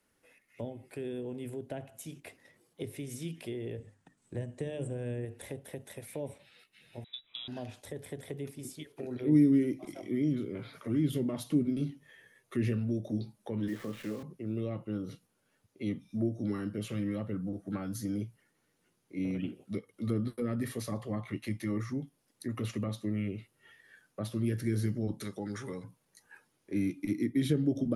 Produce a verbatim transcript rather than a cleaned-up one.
Donc, euh, au niveau tactique et physique, euh, l'Inter euh, est très, très, très fort. Donc, un match très, très, très difficile pour le. Oui, oui, oui, euh, oui, ils ont Bastoni, que j'aime beaucoup comme défenseur. Il me rappelle, et beaucoup, moi, une personne, il me rappelle beaucoup Mazzini. Et oui. de, de, de la défense à trois qui, qui était au jour, je pense que Bastoni, Bastoni est très important comme joueur. Et, et, et j'aime beaucoup